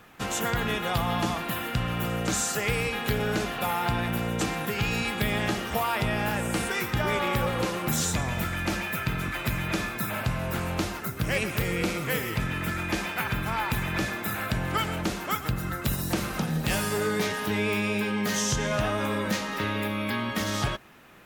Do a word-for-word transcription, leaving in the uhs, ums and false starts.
Turn it off to say goodbye, to leave in quiet radio song. Hey, hey, hey. Everything you show